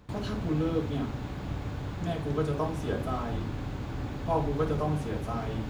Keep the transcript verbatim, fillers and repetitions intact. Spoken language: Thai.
ก็ถ้ากูเลิกเนี่ยแม่กูก็จะต้องเสียใจพ่อกูก็จะต้องเสียใจ